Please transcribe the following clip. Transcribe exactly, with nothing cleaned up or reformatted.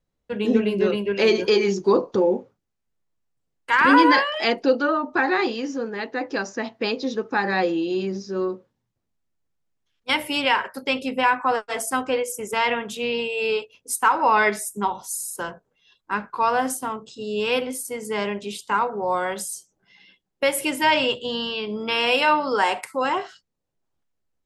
Lindo, lindo, Lindo. lindo, Ele, lindo. ele esgotou. Menina, Cara, é tudo paraíso, né? Tá aqui, ó. Serpentes do Paraíso. minha filha, tu tem que ver a coleção que eles fizeram de Star Wars. Nossa, a coleção que eles fizeram de Star Wars. Pesquisa aí em Neil Leclerc.